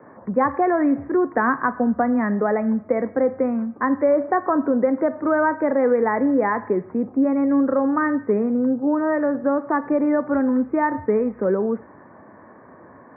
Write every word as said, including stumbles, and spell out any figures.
ya que lo disfruta acompañando a la intérprete. Ante esta contundente prueba que revelaría que sí tienen un romance, ninguno de los dos ha querido pronunciarse y solo busca